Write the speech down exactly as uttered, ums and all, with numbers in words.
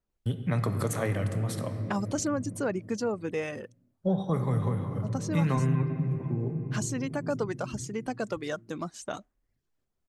に、なんか部活入られてました？あ、あ、私も実は陸上部で、はいはいはいはい。え、何私ははしの部を？走り高跳びと走り高跳びやってました。